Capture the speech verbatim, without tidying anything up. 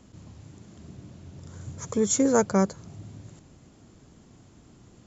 включи закат